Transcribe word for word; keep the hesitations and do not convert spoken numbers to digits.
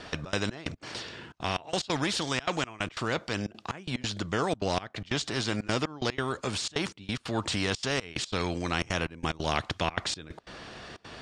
by the name. Uh, also, recently I went on a trip and I used the barrel block just as another layer of safety for T S A. So when I had it in my locked box in a